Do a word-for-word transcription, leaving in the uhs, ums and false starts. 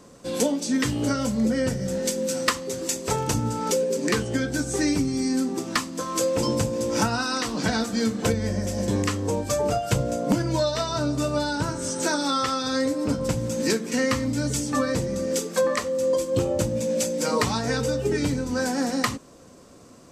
Won't you come in? It's good to see you. How have you been? When was the last time you came this way? Now I have the feeling